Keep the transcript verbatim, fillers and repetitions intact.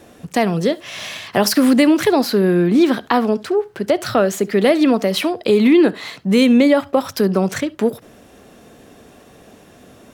Allons dire. Alors, ce que vous démontrez dans ce livre, avant tout, peut-être, c'est que l'alimentation est l'une des meilleures portes d'entrée pour